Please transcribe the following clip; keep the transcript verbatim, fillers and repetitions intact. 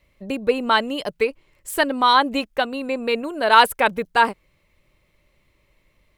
ਦੀ ਬੇਈਮਾਨੀ ਅਤੇ ਸਨਮਾਨ ਦੀ ਕਮੀ ਨੇ ਮੈਨੂੰ ਨਾਰਾਜ਼ ਕਰ ਦਿੱਤਾ ਹੈ।